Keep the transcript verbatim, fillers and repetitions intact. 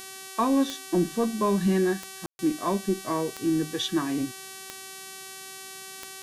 Alles om fuotbal hinne hat my altyd al yn de besnijing.